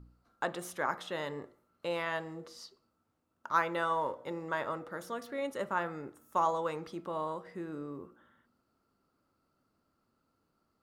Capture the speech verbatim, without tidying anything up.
a distraction. And I know in my own personal experience, if I'm following people who